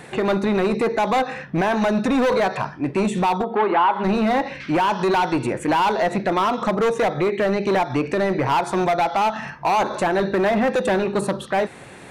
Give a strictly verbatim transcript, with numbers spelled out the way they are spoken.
मुख्यमंत्री नहीं थे तब मैं मंत्री हो गया था। नीतीश बाबू को याद नहीं है, याद दिला दीजिए। फिलहाल ऐसी तमाम खबरों से अपडेट रहने के लिए आप देखते रहें बिहार संवाददाता, और चैनल पे नए हैं तो चैनल को सब्सक्राइब